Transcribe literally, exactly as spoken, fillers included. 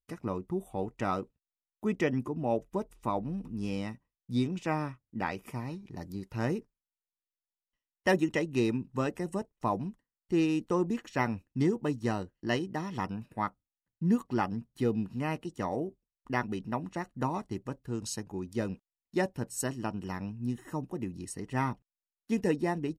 các loại thuốc hỗ trợ. Quy trình của một vết phỏng nhẹ diễn ra đại khái là như thế. Theo những trải nghiệm với cái vết phỏng thì tôi biết rằng nếu bây giờ lấy đá lạnh hoặc nước lạnh chùm ngay cái chỗ đang bị nóng rát đó thì vết thương sẽ nguội dần, da thịt sẽ lành lặn như không có điều gì xảy ra. Nhưng thời gian để